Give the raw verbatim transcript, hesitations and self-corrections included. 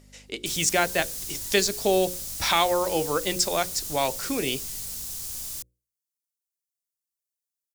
He's got that physical power over intellect, while Cooney